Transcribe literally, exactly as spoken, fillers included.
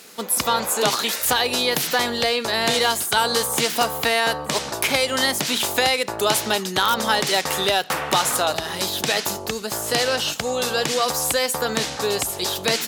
zwanzig. Doch ich zeige jetzt deinem Lame Ass, wie das alles hier verfährt. Okay, du nennst mich Faggot, du hast meinen Namen halt erklärt, du Bastard. Ich wette, du bist selber schwul, weil du obsessed damit bist. Ich wette,